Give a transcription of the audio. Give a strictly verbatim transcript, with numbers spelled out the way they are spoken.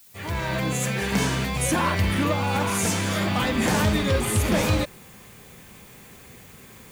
Top gloss, I'm having a spade.